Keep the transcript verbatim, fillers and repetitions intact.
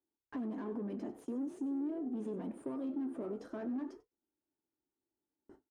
Eine Argumentationslinie, wie sie mein Vorredner vorgetragen hat,